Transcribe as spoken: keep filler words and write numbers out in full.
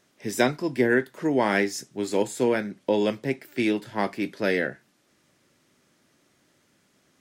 His uncle Gerrit Kruijs was also an Olympic field hockey player.